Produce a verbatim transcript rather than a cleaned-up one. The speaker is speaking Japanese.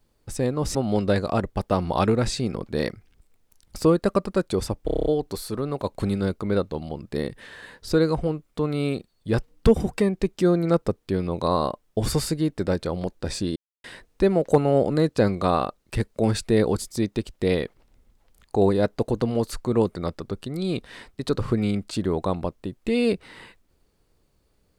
性の問題があるパターンもあるらしいので、そういった方たちをサポートするのが国の役目だと思うんで、それが本当にやっと保険適用になったっていうのが遅すぎって大ちゃん思ったし、でもこのお姉ちゃんが結婚して落ち着いてきて、こうやっと子供を作ろうってなった時に、でちょっと不妊治療を頑張っていて、